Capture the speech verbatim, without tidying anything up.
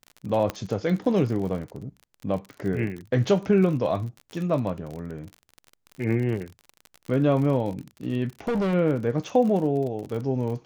나 진짜 생폰을 들고 다녔거든. 나 그 음, 액정 필름도 안 낀단 말이야 원래. 음, 왜냐하면 이 폰을 내가 처음으로 내 돈으로